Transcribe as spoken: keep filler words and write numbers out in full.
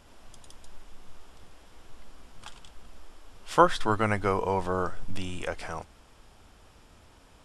First, we're going to go over the account.